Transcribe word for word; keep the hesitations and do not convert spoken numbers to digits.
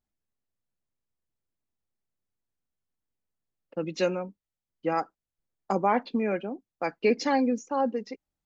Tabii canım. Ya abartmıyorum. Bak geçen gün sadece